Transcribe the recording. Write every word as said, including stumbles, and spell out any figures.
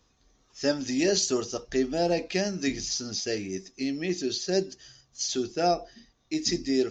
Tamedyazt ur teqqim ara kan deg tsensellit imi tusa-d tsuta i tt-id-ireffqen.